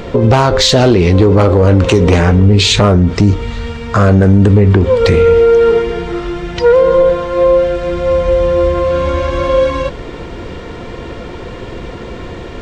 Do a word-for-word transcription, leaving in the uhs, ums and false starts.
भाग्यशाली हैं जो भगवान के ध्यान में शांति आनंद में डूबते हैं।